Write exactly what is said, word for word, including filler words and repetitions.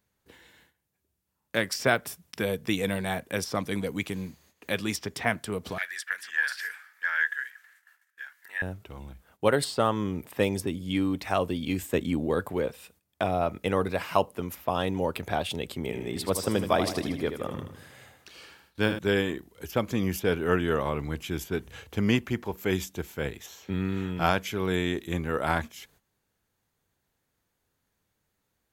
accept the the internet as something that we can at least attempt to apply these principles yes. to. Yeah, I agree. Yeah. Yeah, totally. What are some things that you tell the youth that you work with um, in order to help them find more compassionate communities? What's, What's some, some advice, advice that you give them? them? The, the, something you said earlier, Autumn, which is that to meet people face to face, actually interact